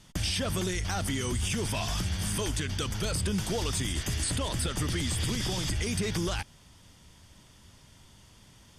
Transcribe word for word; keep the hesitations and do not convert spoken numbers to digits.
Chevrolet Aveo Yuva, voted the best in quality, starts at rupees three point eight eight lakh.